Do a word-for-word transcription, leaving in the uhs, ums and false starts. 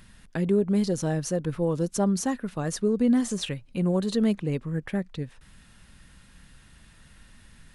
I do admit, as I have said before, that some sacrifice will be necessary in order to make labor attractive.